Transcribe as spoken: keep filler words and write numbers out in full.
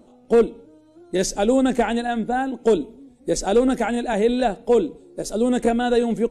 قل يسألونك عن الأنفال قل يسألونك عن الأهلة قل يسألونك ماذا ينفقون